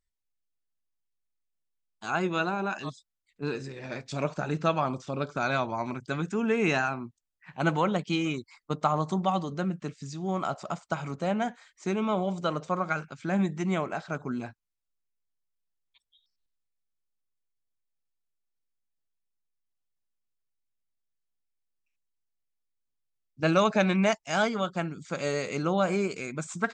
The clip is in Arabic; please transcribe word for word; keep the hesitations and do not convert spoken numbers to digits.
ايوه، لا لا الف- اتفرجت عليه طبعا، اتفرجت عليه يا ابو عمرو، انت بتقول ايه يا عم؟ انا بقول لك ايه، كنت على طول بقعد قدام التلفزيون أتف- افتح روتانا سينما وافضل اتفرج على افلام الدنيا والاخره كلها. ده اللي هو كان النا... ايوه كان ف... آه، اللي هو ايه، بس ده